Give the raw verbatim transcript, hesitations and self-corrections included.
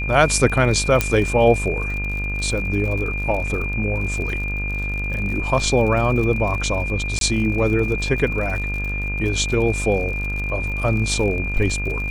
That's the kind of stuff they fall for, said the other author mournfully. And you hustle around to the box office to see whether the ticket rack is still full of unsold pasteboard.